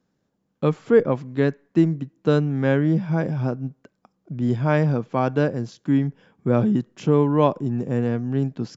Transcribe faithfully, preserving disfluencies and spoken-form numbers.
afraid of getting bitten Mary hid behind her father and screamed while he threw rock in an to